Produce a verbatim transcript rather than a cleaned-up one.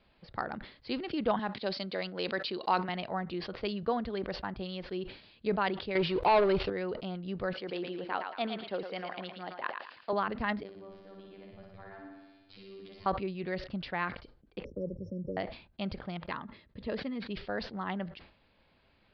postpartum. So even if you don't have Pitocin during labor to augment it or induce, let's say you go into labor spontaneously, your body carries you all the way through, and you birth your baby without any Pitocin or anything like that. A lot of times it will still be given postpartum to just help your uterus contract, expel the placenta, and to clamp down. Pitocin is the first line of